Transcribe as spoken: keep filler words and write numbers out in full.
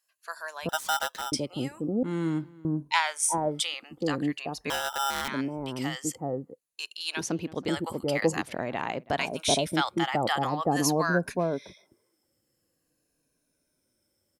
for her life to continue mm. as James, Doctor James Barrow, because, you know, some people would be like, well, who cares after I die? But I think she felt that I've done all of this work.